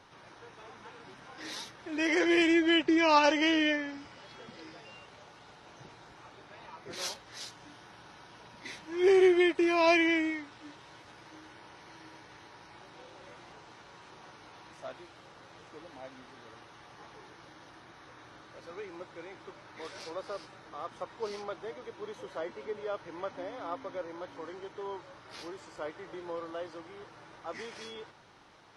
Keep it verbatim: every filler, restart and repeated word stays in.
लेकिन मेरी बेटी हार गई है। मेरी बेटी हार गई है। ऐसा भाई हिम्मत करें तो थोड़ा सा आप सबको हिम्मत दें, क्योंकि पूरी सोसाइटी के लिए आप हिम्मत हैं। आप अगर हिम्मत छोड़ेंगे तो पूरी सोसाइटी डिमोरलाइज होगी। अभी भी